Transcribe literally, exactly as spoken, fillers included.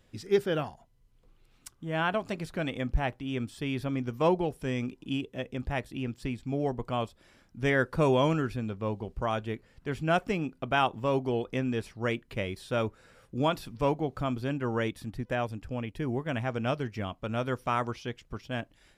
if at all? Yeah, I don't think it's going to impact E M Cs. I mean, the Vogtle thing e- uh, impacts E M Cs more because they're co-owners in the Vogtle project. There's nothing about Vogtle in this rate case. So once Vogtle comes into rates in two thousand twenty-two, we're going to have another jump, another five or six percent